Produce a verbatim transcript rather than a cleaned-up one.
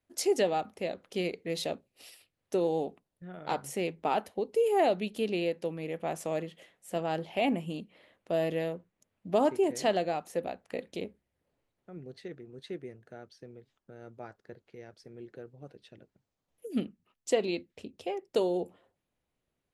अच्छे जवाब थे आपके ऋषभ। तो हाँ। आपसे बात होती है, अभी के लिए तो मेरे पास और सवाल है नहीं, पर बहुत ही ठीक है। अच्छा लगा आपसे बात करके। हाँ, मुझे भी मुझे भी इनका आपसे मिल अ, बात करके आपसे मिलकर बहुत अच्छा लगा। हम्म, चलिए ठीक है तो